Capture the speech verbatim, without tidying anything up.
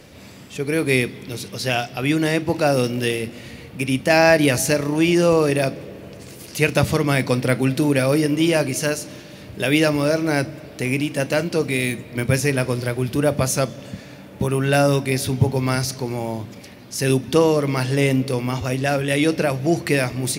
Yo creo que, o sea, había una época donde gritar y hacer ruido era cierta forma de contracultura. Hoy en día quizás la vida moderna te grita tanto que me parece que la contracultura pasa por un lado que es un poco más como seductor, más lento, más bailable. Hay otras búsquedas musicales